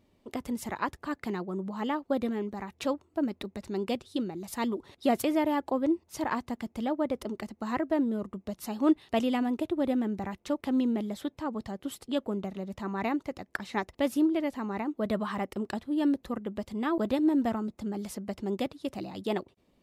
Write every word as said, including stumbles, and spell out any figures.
ቀትን ስርዓት ካከናወኑ በኋላ ወደ መንበራቸው በመጡበት መንገድ ይመለሳሉ። ያጼ ዘርዓ ያዕቆብን ስርዓት ተከትለው ወደ ጥምቀት ባህር በሚወርዱበት ሳይሆን በሌላ መንገድ ወደ መንበራቸው ከሚመለሱት ታቦታት ውስጥ የጎንደር ልደታ ማርያም ተጠቃሽ ናት። በዚህም ልደታ ማርያም ወደ ባህረ ጥምቀቱ የምትወርድበትና ወደ መንበሯ የምትመለስበት መንገድ የተለያየ ነው።